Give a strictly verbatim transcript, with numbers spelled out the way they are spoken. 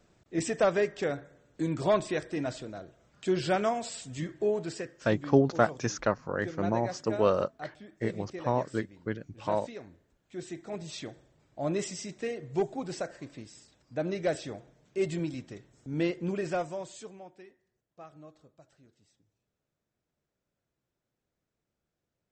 Et c'est avec une grande fierté nationale que j'annonce du haut de cette tribune. They called that discovery for masterwork. It was part liquid and part. J'affirme que ces conditions ont nécessité beaucoup de sacrifices, d'abnégation et d'humilité, mais nous les avons surmontés par notre patriotisme.